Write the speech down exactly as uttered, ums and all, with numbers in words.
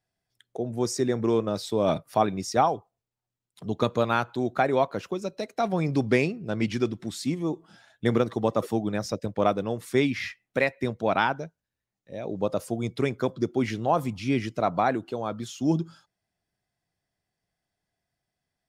como você lembrou na sua fala inicial, no Campeonato Carioca. As coisas até que estavam indo bem, na medida do possível. Lembrando que o Botafogo nessa temporada não fez pré-temporada. É, o Botafogo entrou em campo depois de nove dias de trabalho, o que é um absurdo.